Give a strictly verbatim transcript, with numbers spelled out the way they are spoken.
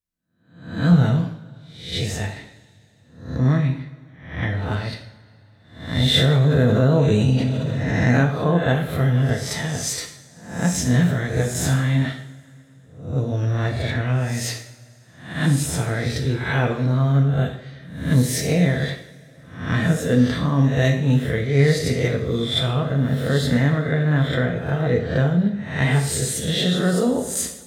"Hello," she said. "Morning," I replied. "I sure hope it will be. I got called back for another test. That's never a good sign." The woman wiped at her eyes. "I'm sorry to be prattling on, but I'm scared. My husband Tom begged me for years to get a boob job, and my first mammogram after I got it done, I have suspicious results.